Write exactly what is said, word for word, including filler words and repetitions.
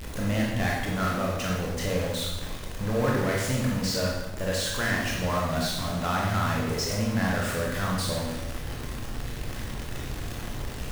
The Man-Pack do not love jumbled tales, nor do I think, Lisa, that a scratch more or less on thy hide is any matter for a council.